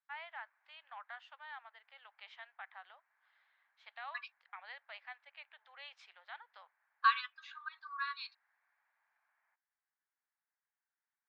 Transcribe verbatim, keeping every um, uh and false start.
প্রায় রাত্রি নটার সময় আমাদেরকে লোকেশন পাঠালো। সেটাও মানে আমাদের এখান থেকে একটু দূরেই ছিল, জানো তো। আর এত সময় তোমরা